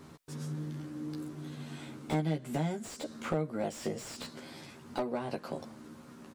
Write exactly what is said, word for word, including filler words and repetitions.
An advanced progressist, a radical.